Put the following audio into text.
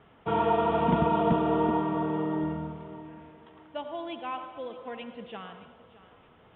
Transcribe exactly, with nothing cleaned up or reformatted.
The Holy Gospel according to John.